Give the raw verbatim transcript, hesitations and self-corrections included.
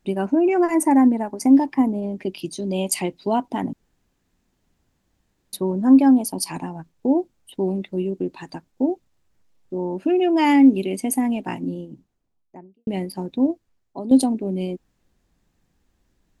우리가 훌륭한 사람이라고 생각하는 그 기준에 잘 부합하는 좋은 환경에서 자라왔고, 좋은 교육을 받았고, 또 훌륭한 일을 세상에 많이 남기면서도 어느 정도는